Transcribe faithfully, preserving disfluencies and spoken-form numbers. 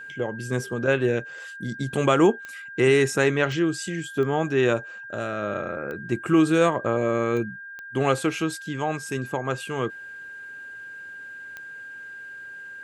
leur business model, heu, il il tombe à l'eau et ça a émergé aussi justement des, heu heu, des closers, heu, dont la seule chose qu'ils vendent, c'est une formation, heu